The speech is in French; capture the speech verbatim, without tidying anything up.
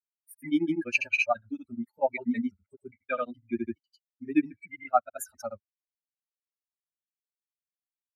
Fleming recherchera d'autres micro-organismes reproducteurs d'antibiotiques, mais ne publiera pas ce travail.